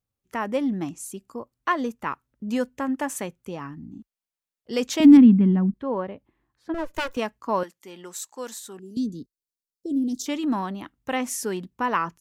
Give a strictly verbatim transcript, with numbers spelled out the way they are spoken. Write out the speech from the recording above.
del Messico all'età di ottantasette anni. Le ceneri dell'autore sono state accolte lo scorso lunedì con una cerimonia presso il Palazzo